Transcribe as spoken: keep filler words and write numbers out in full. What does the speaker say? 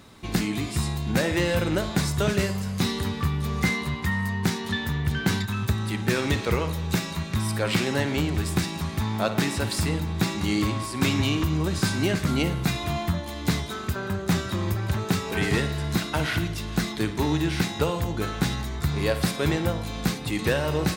Длились, наверное, сто лет. Тебе в метро скажи на милость, а ты совсем не изменилась, нет-нет. Привет, а жить ты будешь долго. Я вспоминал тебя вот